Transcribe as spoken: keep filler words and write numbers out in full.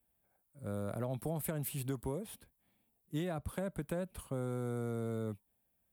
Euh, alors, on pourra en faire une fiche de poste. Et après, peut-être, euh,